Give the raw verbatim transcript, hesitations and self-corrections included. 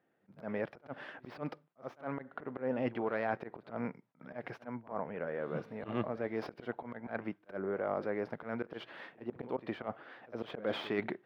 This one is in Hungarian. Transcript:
nem értettem. Viszont aztán meg körülbelül egy óra játék után elkezdtem baromira élvezni az egészet, és akkor meg már vitt előre az egésznek a lendület, és egyébként ott is a, ez a sebesség